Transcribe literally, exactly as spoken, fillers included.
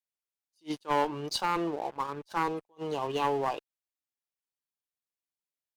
自助午餐和晚餐均有優惠